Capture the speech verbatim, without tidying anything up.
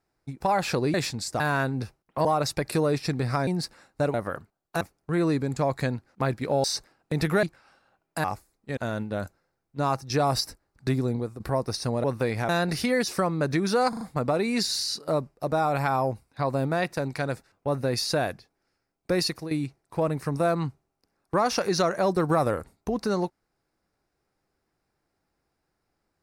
partially stuff and a lot of speculation behind that. Whatever I've really been talking might be all integrate and uh, not just dealing with the protests and what they have. And here's from Medusa, my buddies, uh, about how how they met and kind of what they said. Basically, quoting from them, Russia is our elder brother. Putin